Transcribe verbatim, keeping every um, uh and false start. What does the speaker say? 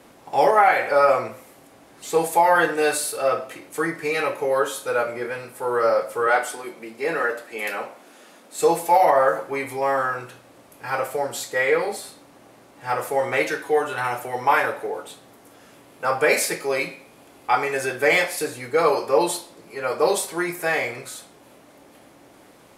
Alright, um, so far in this uh, free piano course that I'm giving for, uh, for absolute beginner at the piano, so far we've learned how to form scales, how to form major chords, and how to form minor chords. Now basically, I mean, as advanced as you go, those, you know, those three things